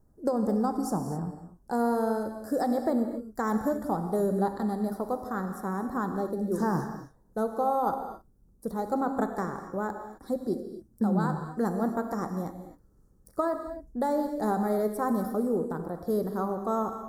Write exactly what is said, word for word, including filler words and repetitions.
โดนเป็นรอบที่สองแล้วเอ่อคืออันนี้เป็นการเพิกถอนเดิมและอันนั้นเนี่ยเขาก็ผ่านศาลผ่านอะไรกันอยู่แล้วก็สุดท้ายก็มาประกาศว่าให้ปิดแต่ว่าหลังวันประกาศเนี่ยก็ได้มาริเลซ่าเนี่ยเขาอยู่ต่างประเทศนะคะเขาก็